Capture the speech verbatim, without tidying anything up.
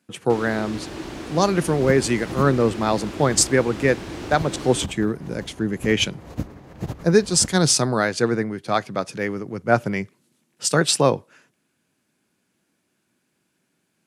programs, a lot of different ways that you can earn those miles and points to be able to get that much closer to your next free vacation. And then just kind of summarize everything we've talked about today with, with Bethany. Start slow.